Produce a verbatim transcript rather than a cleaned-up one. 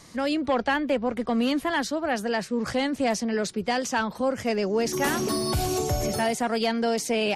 No importante, porque comienzan las obras de las urgencias en el Hospital San Jorge de Huesca. Se está desarrollando ese